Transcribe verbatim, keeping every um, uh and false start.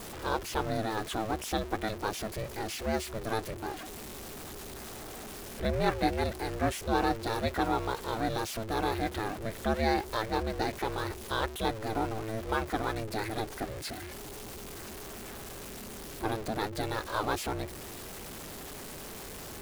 આપ સાંભળી રહ્યા છો વત્સલ પટેલ પાસેથી એસબીએસ ગુજરાતી પર. પ્રીમિયર ડેનિયલ એન્ડ્રુસ દ્વારા જારી કરવામાં આવેલા સુધારા હેઠળ વિક્ટોરિયાએ આગામી દાયકામાં આઠ લાખ ઘરોનું નિર્માણ કરવાની જાહેરાત કરી છે. પરંતુ રાજ્યના આવાસોની